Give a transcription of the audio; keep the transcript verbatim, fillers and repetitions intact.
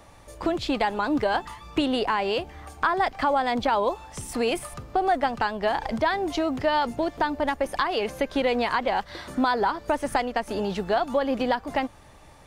kunci dan mangga, pilih air, alat kawalan jauh, Swiss, pemegang tangga dan juga butang penapis air sekiranya ada. Malah proses sanitasi ini juga boleh dilakukan